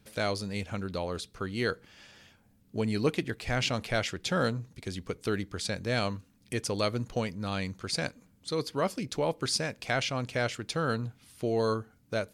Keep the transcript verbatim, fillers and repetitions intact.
thousand eight hundred dollars per year. When you look at your cash on cash return, because you put thirty percent down, it's eleven point nine percent. So it's roughly twelve percent cash on cash return for that